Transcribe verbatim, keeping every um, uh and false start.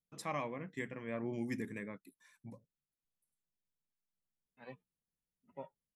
अच्छा रहा होगा ना थिएटर में यार वो मूवी देखने का कि- अरे